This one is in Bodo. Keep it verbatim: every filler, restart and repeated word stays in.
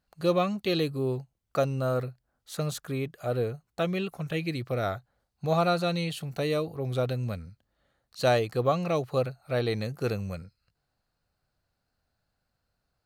गोबां तेलुगु, कन्नड़, संस्कृत आरो तमिल खन्थाइगिरिफोरा महाराजानि सुंथाइयाव रंजादोंमोन, जाय गोबां रावफोर रायलायनो गोरोंमोन।